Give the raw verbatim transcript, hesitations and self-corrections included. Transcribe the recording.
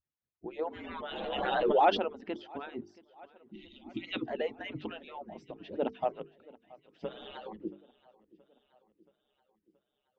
ويوم وعشرة ما ذاكرش كويس، فجأة أبقى الاقي نايم طول اليوم اصلا مش قادر اتحرك. ف...